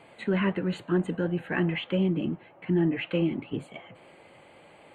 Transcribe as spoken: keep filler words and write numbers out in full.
who have the responsibility for understanding can understand, he said.